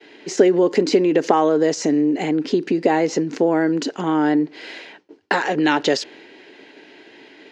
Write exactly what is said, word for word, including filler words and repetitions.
Obviously, we'll continue to follow this and, and keep you guys informed on uh, not just